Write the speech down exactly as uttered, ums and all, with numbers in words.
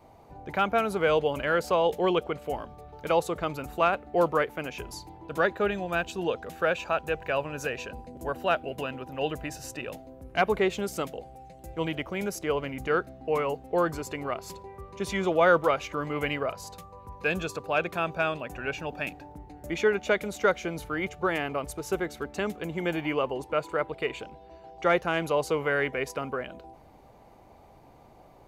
The compound is available in aerosol or liquid form. It also comes in flat or bright finishes. The bright coating will match the look of fresh, hot-dipped galvanization, where flat will blend with an older piece of steel. Application is simple. You'll need to clean the steel of any dirt, oil, or existing rust. Just use a wire brush to remove any rust. Then just apply the compound like traditional paint. Be sure to check instructions for each brand on specifics for temp and humidity levels best for application. Dry times also vary based on brand.